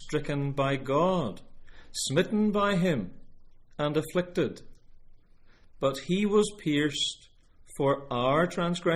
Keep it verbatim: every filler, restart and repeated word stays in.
stricken by God, smitten by him, and afflicted. But he was pierced for our transgressions,